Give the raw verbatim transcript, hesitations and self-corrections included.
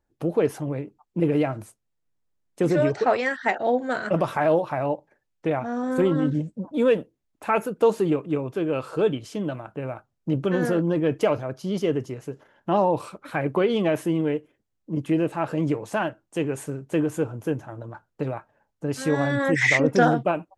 不会成为那个样子。就是你讨厌海鸥嘛？呃不，海鸥海鸥，对啊，啊所以你你因为它是都是有有这个合理性的嘛，对吧？你不能是那个教条机械的解释。嗯、然后海龟应该是因为你觉得它很友善，这个是这个是很正常的嘛，对吧？都希望自己找到另一半。